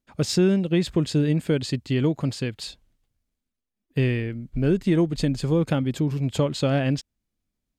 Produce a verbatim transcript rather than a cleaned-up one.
Og siden Rigspolitiet indførte sit dialogkoncept øh, med dialogbetjente til fodboldkampe i to tusind og tolv, så er ansat